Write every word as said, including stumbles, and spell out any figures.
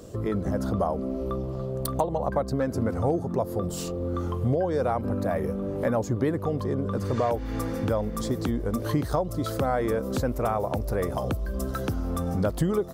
in het gebouw. Allemaal appartementen met hoge plafonds, mooie raampartijen. En als u binnenkomt in het gebouw, dan ziet u een gigantisch fraaie centrale entreehal. Natuurlijk